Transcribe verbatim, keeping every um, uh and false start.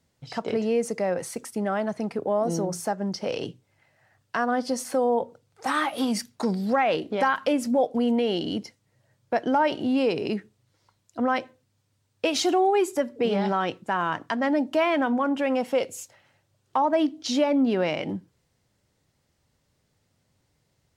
a couple of years ago at sixty-nine, I think it was, mm. or seventy. And I just thought, that is great. Yeah. That is what we need. But like you, I'm like, it should always have been yeah. like that. And then again, I'm wondering if it's, are they genuine?